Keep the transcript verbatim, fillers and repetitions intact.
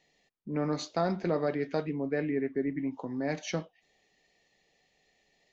Nonostante la varietà di modelli reperibili in commercio